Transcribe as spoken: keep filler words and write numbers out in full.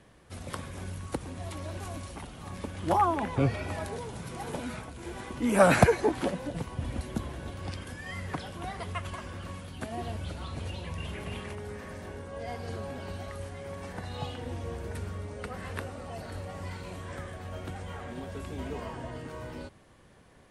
Wow. Iya.